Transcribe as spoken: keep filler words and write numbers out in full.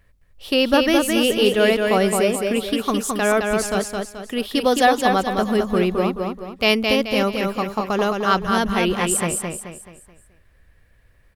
সেইবাবে যিয়ে এইদৰে কয় যে কৃষি সংস্কাৰৰ পিছত কৃষি বজাৰ সমাপ্ত হৈ পৰিব, তেন্তে তেওঁ কৃষকসকলক আভুৱা ভাৰি আছে।